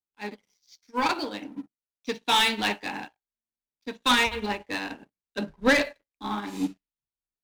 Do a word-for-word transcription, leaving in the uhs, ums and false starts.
I was struggling to find like a to find like a, a grip on